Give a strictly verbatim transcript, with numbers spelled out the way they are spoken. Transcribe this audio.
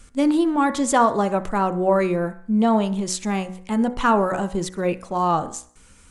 Then he marches out like a proud warrior, knowing his strength and the power of his great claws.